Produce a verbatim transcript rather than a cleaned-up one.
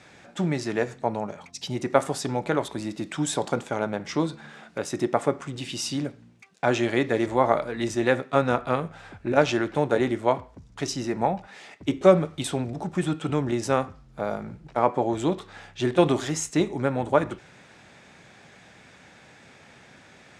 tous mes élèves pendant l'heure. Ce qui n'était pas forcément le cas lorsqu'ils étaient tous en train de faire la même chose. C'était parfois plus difficile à gérer, d'aller voir les élèves un à un. Là, j'ai le temps d'aller les voir précisément. Et comme ils sont beaucoup plus autonomes les uns euh, par rapport aux autres, j'ai le temps de rester au même endroit et de